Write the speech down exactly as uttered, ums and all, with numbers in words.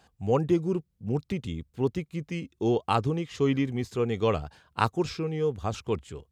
মন্টেগুর মূর্তিটি প্রতিকৃতি ও আধুনিক শৈলীর মিশ্রণে গড়া আকর্ষণীয় ভাস্কর্য